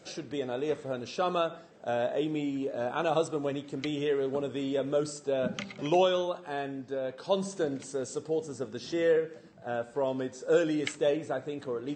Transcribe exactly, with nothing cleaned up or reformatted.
should be an aliyah for her neshama. Uh, Amy uh, and her husband, when he can be here, are one of the uh, most uh, loyal and uh, constant uh, supporters of the shir uh, from its earliest days, I think, or at least